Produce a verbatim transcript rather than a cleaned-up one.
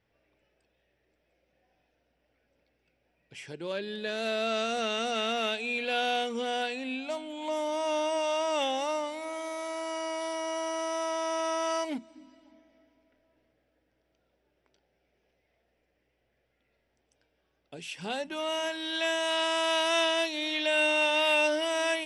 أشهد أن لا إله إلا الله أشهد أن لا إله